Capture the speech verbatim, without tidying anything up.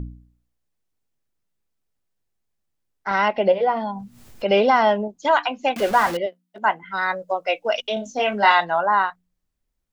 À cái đấy là cái đấy là chắc là anh xem cái bản đấy là cái bản Hàn, còn cái của em xem là nó là